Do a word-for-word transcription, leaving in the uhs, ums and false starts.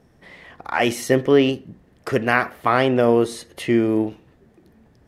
I simply could not find those to